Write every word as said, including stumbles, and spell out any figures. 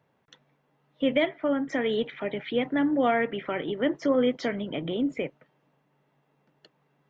He then volunteered for the Vietnam War before eventually turning against it.